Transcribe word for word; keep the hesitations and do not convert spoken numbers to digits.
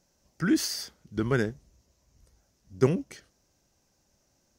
plus de monnaie. Donc,